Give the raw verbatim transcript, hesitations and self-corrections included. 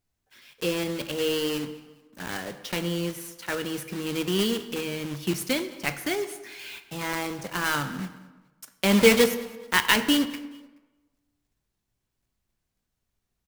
in a uh, Chinese Taiwanese community in Houston, Texas. And, um, and they're just, I think,